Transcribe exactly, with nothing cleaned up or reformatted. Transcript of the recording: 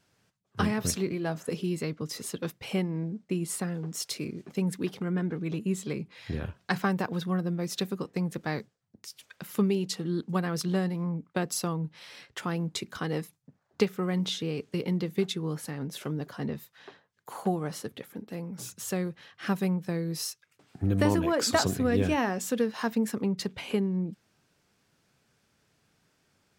I absolutely love that he's able to sort of pin these sounds to things we can remember really easily. Yeah. I find that was one of the most difficult things about, for me, to when I was learning birdsong, trying to kind of differentiate the individual sounds from the kind of chorus of different things. So having those... Mnemonics there's a word, that's the word, yeah. yeah, sort of having something to pin